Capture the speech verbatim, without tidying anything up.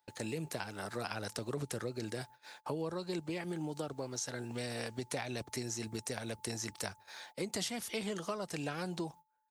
اتكلمت على الر... على تجربة الراجل ده. هو الراجل بيعمل مضاربة مثلا، ما بتعلى بتنزل بتعلى بتنزل بتاع. انت شايف ايه الغلط اللي عنده